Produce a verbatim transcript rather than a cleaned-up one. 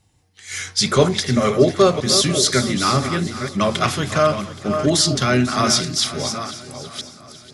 Sie kommt in Europa bis Südskandinavien, Nordafrika und großen Teilen Asiens vor.